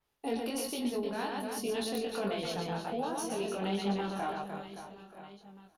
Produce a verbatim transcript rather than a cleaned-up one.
El que és fill d'un gat, si no se li coneix amb la cua, se li coneix amb el cap.